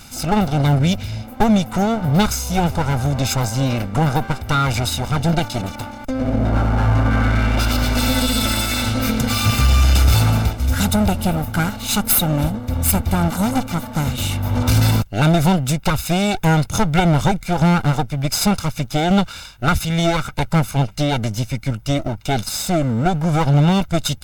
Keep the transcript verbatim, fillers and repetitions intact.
Londres, oui, au micro, merci encore à vous de choisir bon reportage sur Radio Ndakelota. Radio Ndakelota, chaque semaine, c'est un grand reportage. La mévente du café, un problème récurrent en République centrafricaine. La filière est confrontée à des difficultés auxquelles seul le gouvernement peut y